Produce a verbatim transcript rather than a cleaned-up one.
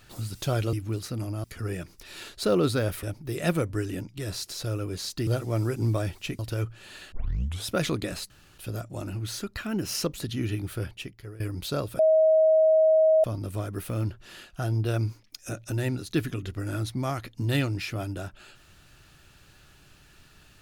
was the title of Wilson on our career. Solos there for the ever-brilliant guest soloist Steve. That one written by Chick Alto. Special guest for that one, who was so kind of substituting for Chick Corea himself on the vibraphone. And um, a, a name that's difficult to pronounce, Mark Neonschwander.